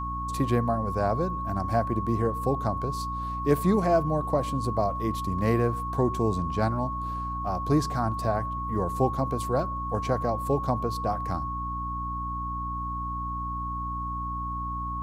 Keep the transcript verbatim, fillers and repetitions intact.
T J Martin with Avid, and I'm happy to be here at Full Compass. If you have more questions about H D Native, Pro Tools in general, uh, please contact your Full Compass rep or check out full compass dot com.